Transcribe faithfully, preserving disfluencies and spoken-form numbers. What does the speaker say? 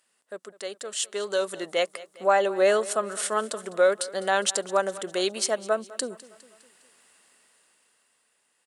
Her potato spilled over the deck, while a wail from the front of the boat announced that one of the babies had bumped too.